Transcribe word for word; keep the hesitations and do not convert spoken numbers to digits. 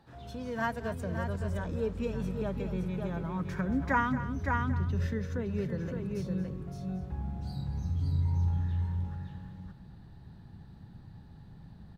其实它这个整个都是这样，叶片一起掉掉掉掉掉，然后成章章，这就是岁月的累月的累积。